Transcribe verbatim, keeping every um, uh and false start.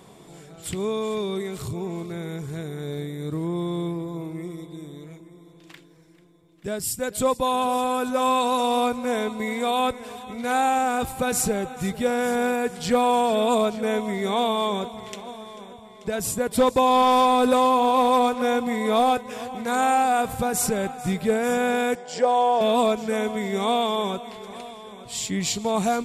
توی خونه هی رو میگیره، دست تو بالا نمیاد، نفست دیگه جا نمیاد. دست تو بالا نمیاد، نفست دیگه جا نمیاد. شیش ماه